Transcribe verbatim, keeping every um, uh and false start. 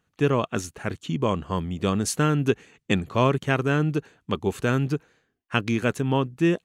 ده را از ترکیب آنها می دانستند، انکار کردند و گفتند حقیقت ماده